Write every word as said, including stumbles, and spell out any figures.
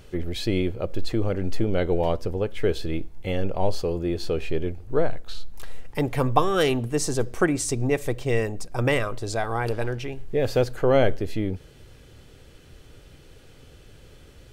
We receive up to two hundred two megawatts of electricity and also the associated R E Cs. And combined, this is a pretty significant amount, is that right, of energy? Yes, that's correct. If you